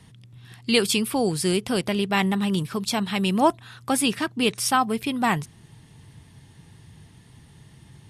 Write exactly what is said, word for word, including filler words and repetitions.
Liệu chính phủ dưới thời Taliban năm hai nghìn không trăm hai mươi mốt có gì khác biệt so với phiên bản